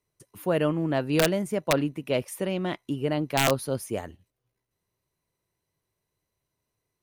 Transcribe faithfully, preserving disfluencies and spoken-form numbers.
fueron una violencia política extrema y gran caos social.